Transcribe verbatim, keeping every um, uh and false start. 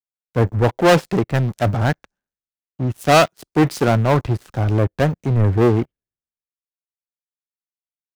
But Buck was taken aback. He saw Spitz run out his scarlet tongue in a way